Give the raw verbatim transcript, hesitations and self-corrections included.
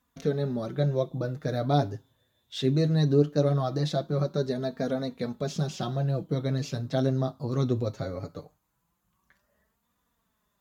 વિદ્યાર્થીઓને Morgan walk બંધ કર્યા બાદ શિબિરને દૂર કરવાનો આદેશ આપ્યો હતો, જેના કારણે કેમ્પસના સામાન્ય ઉપયોગ અને સંચાલનમાં અવરોધ ઊભો થયો હતો.